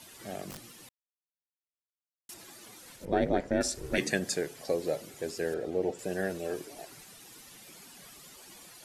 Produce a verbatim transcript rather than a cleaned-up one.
um, like like this, they tend to close up because they're a little thinner and they're